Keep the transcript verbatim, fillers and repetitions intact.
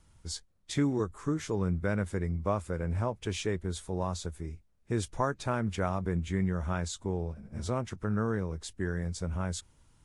Two were crucial in benefiting Buffett and helped to shape his philosophy, his part-time job in junior high school and his entrepreneurial experience in high school.